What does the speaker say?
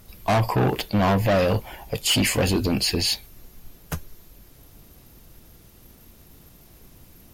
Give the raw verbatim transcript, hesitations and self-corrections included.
Arcourt and Arvale are chief residences.